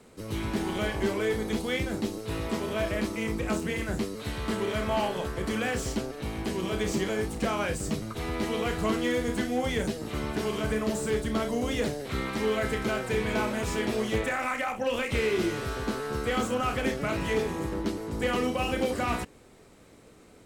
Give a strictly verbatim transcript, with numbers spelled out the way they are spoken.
Tu voudrais hurler mais tu queen. Tu voudrais être in des has-been. Tu voudrais mordre et tu lèches. Tu voudrais déchirer et tu caresses. Tu voudrais cogner mais tu mouilles. Tu voudrais dénoncer, tu magouilles. Tu voudrais t'éclater mais la mèche est mouillée. T'es un ringard pour le reggae. T'es un zonarque des papiers. T'es un loupard des beaux quartiers.